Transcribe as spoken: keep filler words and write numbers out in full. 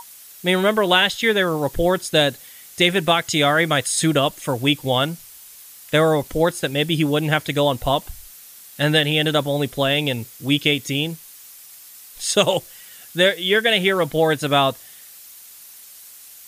I mean, remember last year there were reports that David Bakhtiari might suit up for week one. There were reports that maybe he wouldn't have to go on P U P, and then he ended up only playing in week eighteen. So there, you're going to hear reports about